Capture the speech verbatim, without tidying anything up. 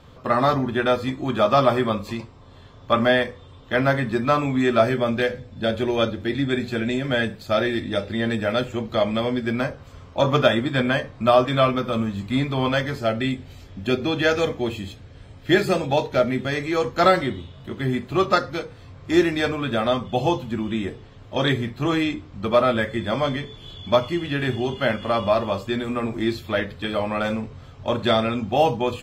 ਪੁਰਾਣਾ ਰੂਟ ਜਿਹੜਾ ਸੀ ਉਹ ਜ਼ਿਆਦਾ ਲਾਹੇਵੰਦ ਸੀ, ਪਰ ਮੈਂ ਕਹਿਣਾ ਕਿ ਜਿਨ੍ਹਾਂ ਨੂੰ ਵੀ ਇਹ ਲਾਹੇਵੰਦ ਹੈ ਜਾਂ ਚਲੋ ਅੱਜ ਪਹਿਲੀ ਵਾਰੀ ਚੱਲਣੀ ਹੈ, ਮੈਂ ਸਾਰੇ ਯਾਤਰੀਆਂ ਨੇ ਜਾਣਾ, ਸ਼ੁਭ ਕਾਮਨਾਵਾਂ ਵੀ ਦਿੰਦਾ ਔਰ ਵਧਾਈ ਵੀ ਦਿੰਦਾ। ਨਾਲ ਦੀ ਨਾਲ ਮੈਂ ਤੁਹਾਨੂੰ ਯਕੀਨ ਦਿਵਾਉਣਾ ਕਿ ਸਾਡੀ ਜੱਦੋਜਹਿਦ ਔਰ ਕੋਸ਼ਿਸ਼ ਫਿਰ ਸਾਨੂੰ ਬਹੁਤ ਕਰਨੀ ਪਏਗੀ ਔਰ ਕਰਾਂਗੇ ਵੀ, ਕਿਉਂਕਿ ਹੀਥਰੋ ਤੱਕ ਏਅਰ ਇੰਡੀਆ ਨੂੰ ਲਿਜਾਣਾ ਬਹੁਤ ਜ਼ਰੂਰੀ ਹੈ ਔਰ ਇਹ ਹੀਥਰੋ ਹੀ ਦੁਬਾਰਾ ਲੈ ਕੇ ਜਾਵਾਂਗੇ। ਬਾਕੀ ਵੀ ਜਿਹੜੇ ਹੋਰ ਭੈਣ ਭਰਾ ਬਾਹਰ ਵਸਦੇ ਨੇ ਉਹਨਾਂ ਨੂੰ ਇਸ ਫਲਾਈਟ 'ਚ ਆਉਣ ਵਾਲਿਆਂ ਨੂੰ ਔਰ ਜਾਣ ਵਾਲਿਆਂ ਨੂੰ ਬਹੁਤ ਬਹੁਤ